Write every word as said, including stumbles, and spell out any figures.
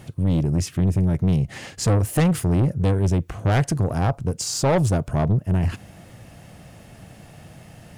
read, at least if you're anything like me. So thankfully, there is a practical app that solves that problem, and I